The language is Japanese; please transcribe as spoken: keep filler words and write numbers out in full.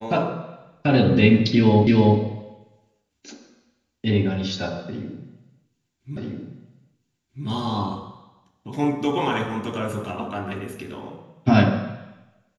か彼の伝記を映画にしたっていう。まあ、ほんどこまで本当か嘘かわかんないですけど、はい。